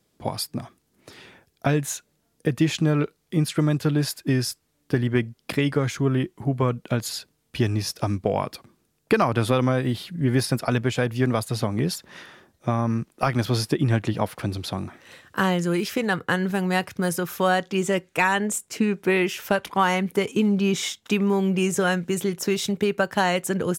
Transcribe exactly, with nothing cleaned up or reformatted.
Postner. Als Additional Instrumentalist ist der liebe Gregor Schurli-Huber als Pianist an Bord. Genau, das war mal, ich, wir wissen jetzt alle Bescheid, wie und was der Song ist. Ähm, Agnes, was ist da inhaltlich aufgefallen zum Song? Also ich finde, am Anfang merkt man sofort diese ganz typisch verträumte Indie-Stimmung, die so ein bisschen zwischen Paper Kites und O